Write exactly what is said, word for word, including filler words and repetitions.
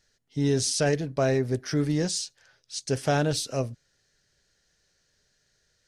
He is cited by Vitruvius, Stephanus of